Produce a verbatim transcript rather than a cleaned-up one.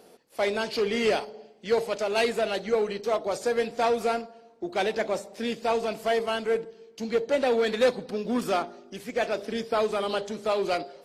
financial year, hiyo fertilizer najua ulitoa kwa seven thousand ukaleta kwa three thousand five hundred. Tungependa uendelee kupunguza ifika hata three thousand ama two thousand